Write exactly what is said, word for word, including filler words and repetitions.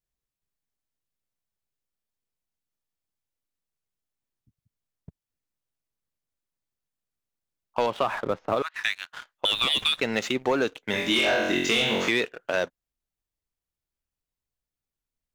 هو صح، بس هقول لك حاجه. هو بيقول لك ان في بولت من دقيقه لدقيقتين، وفي